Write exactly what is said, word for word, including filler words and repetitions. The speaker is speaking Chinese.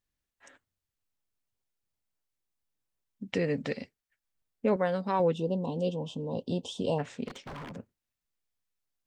对对对，要不然的话，我觉得买那种什么 E T F 也挺好的。